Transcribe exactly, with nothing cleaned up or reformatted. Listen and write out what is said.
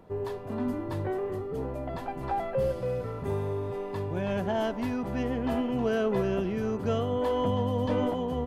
Where have you been? Where will you go?